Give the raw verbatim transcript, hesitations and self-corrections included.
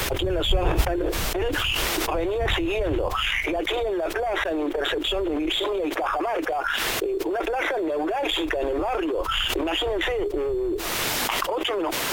aquí en la zona de San Miguel, nos venía siguiendo. Y aquí en la plaza, en intersección de Virginia y Cajamarca, eh, una plaza neurálgica en el barrio. Imagínense, eh, ocho menos